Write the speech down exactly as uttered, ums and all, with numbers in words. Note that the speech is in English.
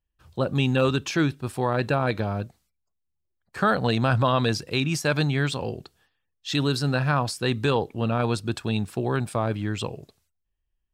Let me know the truth before I die, God. Currently, my mom is eighty-seven years old. She lives in the house they built when I was between four and five years old.